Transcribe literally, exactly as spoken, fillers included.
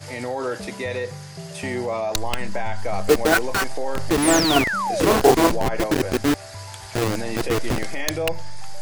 in order to get it to uh, line back up. And what you're looking for is wide open. And then you take your new handle,